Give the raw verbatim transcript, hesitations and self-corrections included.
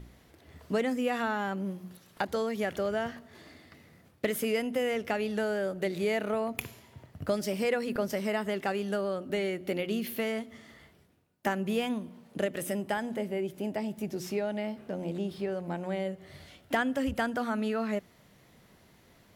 Buenos días a, a todos y a todas. Presidente del Cabildo del Hierro, consejeros y consejeras del Cabildo de Tenerife, también representantes de distintas instituciones, don Eligio, don Manuel, tantos y tantos amigos